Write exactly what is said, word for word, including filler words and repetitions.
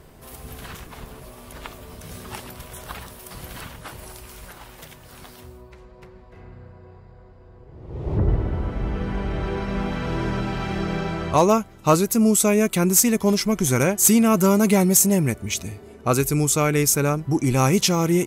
Allah, Hazreti Musa'ya kendisiyle konuşmak üzere Sina Dağı'na gelmesini emretmişti. Hazreti Musa aleyhisselam bu ilahi çağrıya